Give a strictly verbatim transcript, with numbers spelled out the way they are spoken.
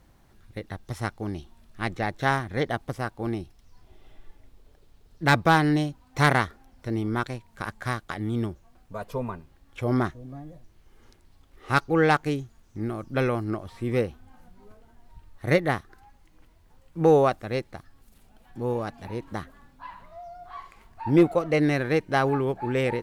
reda pesakuni aja-aja reda pesakuni dabane tara tenimake ka-aka kanino ba coman coma hakul laki no dalo no siwe reda boat reta boat reta miu ko dener reta ulu ulere